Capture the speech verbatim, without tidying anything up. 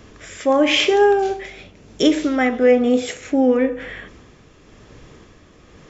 For sure, if my brain is full,